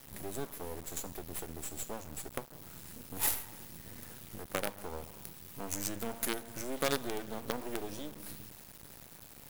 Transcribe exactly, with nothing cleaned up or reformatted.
Les autres, ce sont peut-être des salles de ce soir, je ne sais pas. Mais on n'est pas là pour en juger. Donc, je vais vous parler d'embryologie.